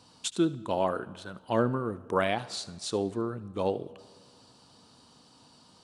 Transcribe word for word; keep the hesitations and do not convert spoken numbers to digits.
stood guards in armor of brass and silver and gold.